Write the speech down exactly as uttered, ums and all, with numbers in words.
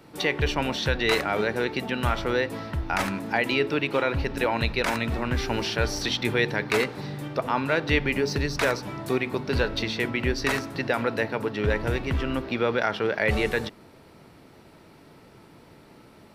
একটা সমস্যা যে দেখাদেখির জন্য আসলে আইডিয়া তৈরি করার ক্ষেত্রে অনেকের অনেক ধরনের সমস্যার সৃষ্টি হয়ে থাকে। তো আমরা যে ভিডিও সিরিজটা তৈরি করতে যাচ্ছি সেই ভিডিও সিরিজটিতে আমরা দেখাবো যে দেখাদেখির জন্য কীভাবে আসলে আইডিয়াটা